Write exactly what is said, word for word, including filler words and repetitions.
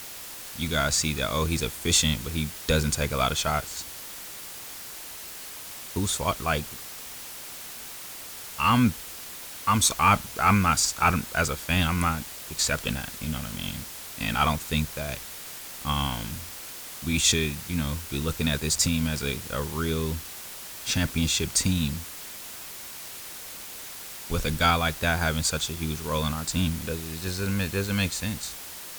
you guys see that, oh, he's efficient, but he doesn't take a lot of shots. Whose fault? Like, I'm, I'm, so, I, I'm not, I don't, as a fan, I'm not accepting that, you know what I mean? And I don't think that, um, we should, you know, be looking at this team as a, a real championship team with a guy like that having such a huge role in our team. It, does, it just doesn't, it doesn't make sense.